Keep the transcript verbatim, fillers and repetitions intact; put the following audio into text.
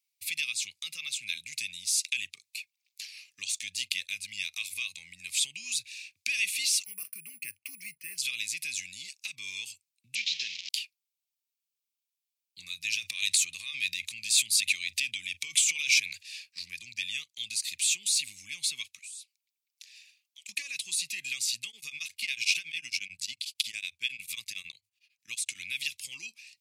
Fédération internationale du tennis à l'époque. Lorsque Dick est admis à Harvard en mille neuf cent douze, père et fils embarquent donc à toute vitesse vers les États-Unis à bord du Titanic. On a déjà parlé de ce drame et des conditions de sécurité de l'époque sur la chaîne. Je vous mets donc des liens en description si vous voulez en savoir plus. En tout cas, l'atrocité de l'incident va marquer à jamais le jeune Dick qui a à peine vingt et un ans. Lorsque le navire prend l'eau,